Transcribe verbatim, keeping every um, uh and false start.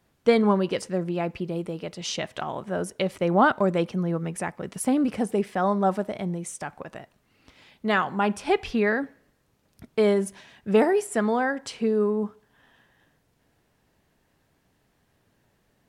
Then when we get to their V I P day, they get to shift all of those if they want, or they can leave them exactly the same because they fell in love with it and they stuck with it. Now, my tip here is very similar to